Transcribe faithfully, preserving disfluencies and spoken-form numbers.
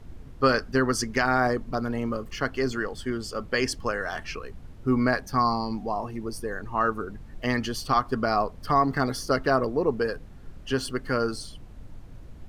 but there was a guy by the name of Chuck Israels, who's a bass player actually, who met Tom while he was there in Harvard, and just talked about Tom kind of stuck out a little bit just because